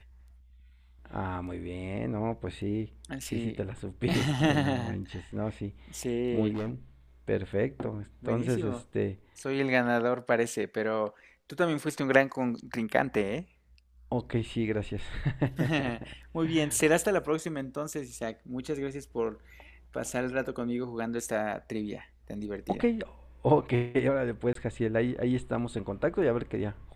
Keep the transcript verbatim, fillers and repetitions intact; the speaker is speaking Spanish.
Ah, muy bien, no, pues sí, sí, sí te Sí. la supiste, no manches, no, sí, muy Sí, bien, perfecto. Entonces, buenísimo. este, Soy el ganador, parece, pero tú también fuiste un gran contrincante, ¿eh? ok, sí, gracias. Muy bien, será hasta la próxima entonces, Isaac. Muchas gracias por pasar el rato conmigo jugando esta trivia tan Ok, divertida. ok, ahora después, Jaciel, ahí, ahí estamos en contacto y a ver qué día